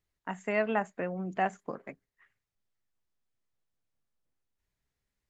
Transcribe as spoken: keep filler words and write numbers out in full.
hacer las preguntas correctas.